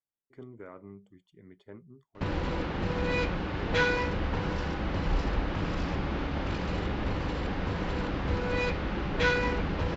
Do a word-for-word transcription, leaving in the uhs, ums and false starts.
werden durch die Emittenten häufig